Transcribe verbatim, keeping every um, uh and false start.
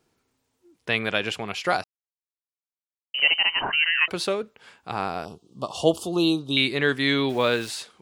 thing that I just want to stress. Episode, uh, but hopefully the interview was